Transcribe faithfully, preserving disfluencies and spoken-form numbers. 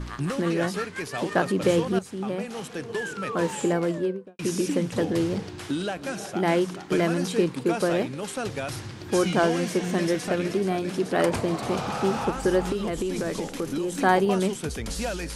मिल रहा है, काफ़ी बैगी सी है और इसके अलावा ये भी काफ़ी डिसेंट लग रही है। लाइट लेमन शेड के ऊपर है, four thousand six hundred seventy nine की प्राइस रेंज में इतनी खूबसूरत सी हैवी एम्ब्रॉयडर्ड कुर्ती है। सारी हमें